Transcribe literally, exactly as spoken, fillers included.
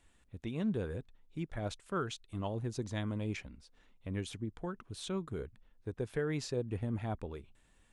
At the end of it, he passed first in all his examinations, and his report was so good that the fairy said to him happily,